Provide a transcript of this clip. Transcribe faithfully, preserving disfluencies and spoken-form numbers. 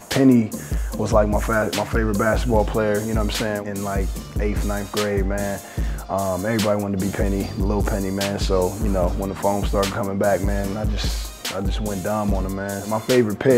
Penny was like my fa my favorite basketball player, you know what I'm saying? In like eighth, ninth grade, man. Um, everybody wanted to be Penny, little Penny, man. So, you know, when the phone started coming back, man, I just, I just went dumb on him, man. My favorite pick